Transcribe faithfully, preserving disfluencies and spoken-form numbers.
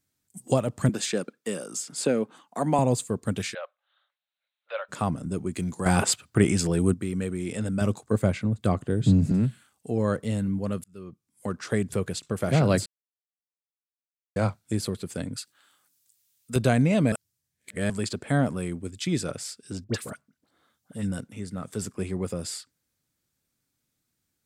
what apprenticeship is. So our models for apprenticeship that are common, that we can grasp pretty easily, would be maybe in the medical profession with doctors, mm-hmm. or in one of the more trade-focused professions. Yeah, like, yeah, these sorts of things. The dynamic, at least apparently, with Jesus is different in that he's not physically here with us